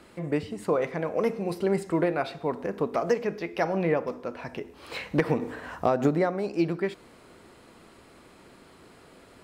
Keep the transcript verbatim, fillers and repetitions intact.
বেশি, সো এখানে অনেক মুসলিম স্টুডেন্ট আসে পড়তে, তো তাদের ক্ষেত্রে কেমন নিরাপত্তা থাকে দেখুন। যদি আমি এডুকেশন